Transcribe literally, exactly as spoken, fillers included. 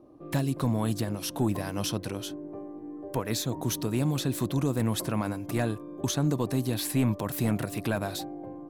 tal y como ella nos cuida a nosotros. Por eso custodiamos el futuro de nuestro manantial usando botellas cien por cien recicladas,